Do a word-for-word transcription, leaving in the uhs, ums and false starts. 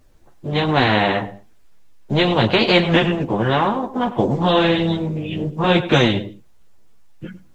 nhưng mà nhưng mà cái ending của nó nó cũng hơi hơi kỳ.